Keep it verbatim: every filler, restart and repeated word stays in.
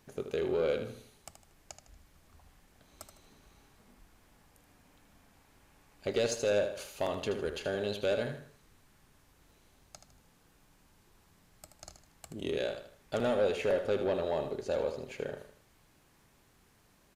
that they would. I guess that font of return is better. Yeah, I'm not really sure. I played one on one because I wasn't sure.